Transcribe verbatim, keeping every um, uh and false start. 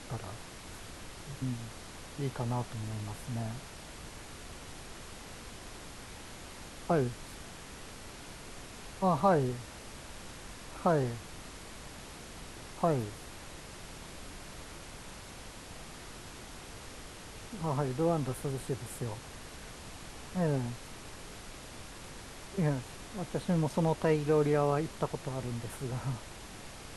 たら、うん、いいかなと思いますね。はい。あ、はい。はい。はい。あ、はい。ルワンダ涼しいですよ。ええ。いや、私もそのタイ料理屋は行ったことあるんですが、